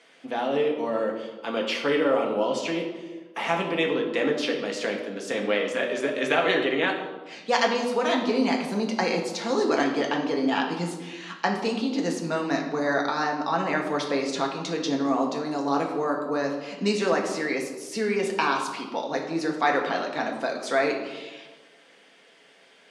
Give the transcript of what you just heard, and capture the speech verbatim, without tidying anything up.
Valley, or I'm a trader on Wall Street, I haven't been able to demonstrate my strength in the same way. Is that is that is that what you're getting at? Yeah, I mean, it's what I'm getting at, because I mean, I, it's totally what I'm get I'm getting at, because I'm thinking to this moment where I'm on an Air Force base talking to a general, doing a lot of work with, and these are like serious, serious ass people. Like these are fighter pilot kind of folks, right?